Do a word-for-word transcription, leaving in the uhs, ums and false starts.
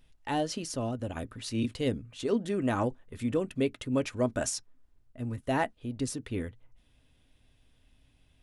As he saw that I perceived him, "She'll do now, if you don't make too much rumpus." And with that he disappeared.